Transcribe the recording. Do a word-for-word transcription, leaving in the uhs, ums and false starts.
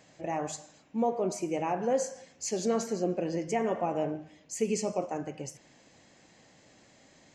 preus molt considerables, les nostres empreses ja no poden seguir suportant aquest.